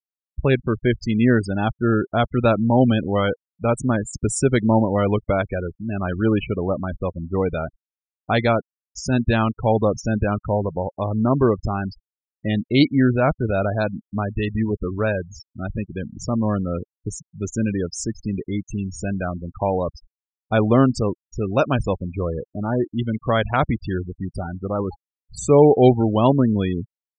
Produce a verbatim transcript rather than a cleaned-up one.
played for fifteen years, and after after that moment where I, that's my specific moment where I look back at it, man, I really should have let myself enjoy that. I got sent down, called up, sent down, called up a, a number of times, and eight years after that, I had my debut with the Reds, and I think it somewhere in the vicinity of sixteen to eighteen send-downs and call-ups. I learned to to let myself enjoy it, and I even cried happy tears a few times that I was so overwhelmingly